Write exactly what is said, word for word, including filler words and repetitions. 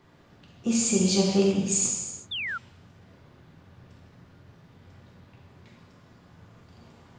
e seja feliz.